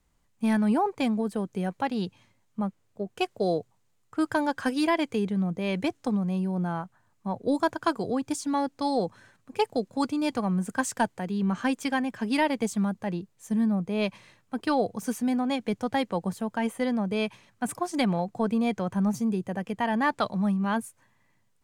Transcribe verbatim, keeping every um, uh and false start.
ね、あの よんてんご 畳ってやっぱり、まあ、こう結構空間が限られているので、ベッドのねような、まあ、大型家具を置いてしまうと結構コーディネートが難しかったり、まあ、配置がね限られてしまったりするので、まあ、今日おすすめのねベッドタイプをご紹介するので、まあ、少しでもコーディネートを楽しんでいただけたらなと思います。